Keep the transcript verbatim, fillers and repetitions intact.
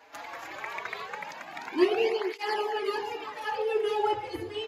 Ladies and gentlemen, once again, how do you know what this means?